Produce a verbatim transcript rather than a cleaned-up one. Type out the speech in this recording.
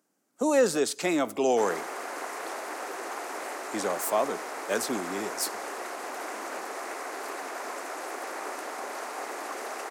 Who is this King of glory? He's our Father. That's who he is.